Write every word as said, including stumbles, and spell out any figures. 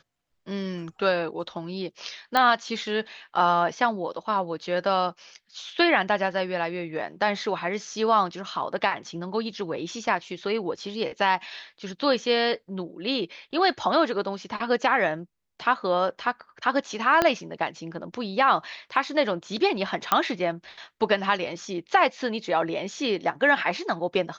嗯，对，我同意。那其实，呃，像我的话，我觉得虽然大家在越来越远，但是我还是希望就是好的感情能够一直维系下去。所以我其实也在就是做一些努力，因为朋友这个东西，他和家人。他和他他和其他类型的感情可能不一样，他是那种即便你很长时间不跟他联系，再次你只要联系，两个人还是能够变得